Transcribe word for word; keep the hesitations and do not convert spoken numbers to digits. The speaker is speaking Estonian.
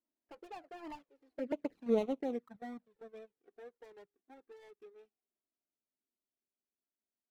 Ka pigem kohe lahti, siis võib lõpuks süüa vedelikku puuduseni ja poolteele puudujäägini.